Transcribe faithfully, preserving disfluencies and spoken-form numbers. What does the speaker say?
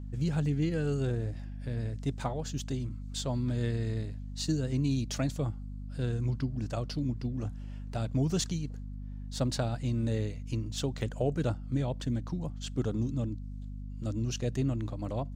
Vi har leveret øh, det power-system, som øh, sidder inde i transfer-modulet. Øh, der er jo to moduler. Der er et moderskib, som tager en, øh, en såkaldt orbiter med op til Merkur, spytter den ud, når den, når den nu skal det, når den kommer derop.